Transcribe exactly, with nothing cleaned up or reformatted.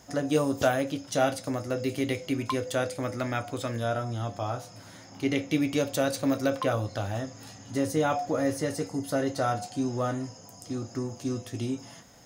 मतलब ये होता है कि चार्ज का मतलब देखिए डायरेक्टिविटी ऑफ चार्ज का मतलब मैं आपको समझा रहा हूँ यहाँ पास कि डायरेक्टिविटी ऑफ चार्ज का मतलब क्या होता है। जैसे आपको ऐसे ऐसे खूब सारे charge Q one Q to Q three